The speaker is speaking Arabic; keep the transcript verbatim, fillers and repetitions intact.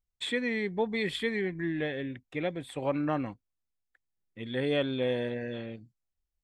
اشتري بوبي، اشتري ال- الكلاب الصغننة اللي هي ال-